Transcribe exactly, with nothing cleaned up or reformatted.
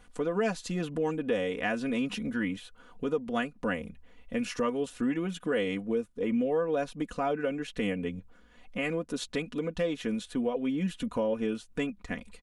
For the rest, he is born today, as in ancient Greece, with a blank brain, and struggles through to his grave with a more or less beclouded understanding, and with distinct limitations to what we used to call his think tank.